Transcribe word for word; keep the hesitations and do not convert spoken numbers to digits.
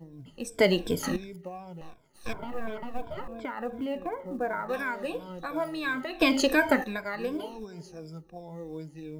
इस तरीके से चारों प्लेटों बराबर आ गई। अब हम यहाँ पे कैंची का कट लगा लेंगे।